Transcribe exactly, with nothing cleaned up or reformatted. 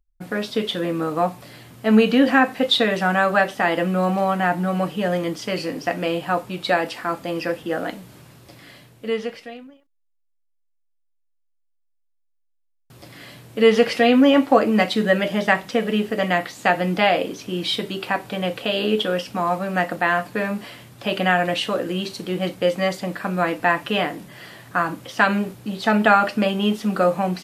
First suture removal. And we do have pictures on our website of normal and abnormal healing incisions that may help you judge how things are healing. It is extremely It is extremely important that you limit his activity for the next seven days. He should be kept in a cage or a small room like a bathroom, taken out on a short leash to do his business and come right back in. Um, some, some dogs may need some go home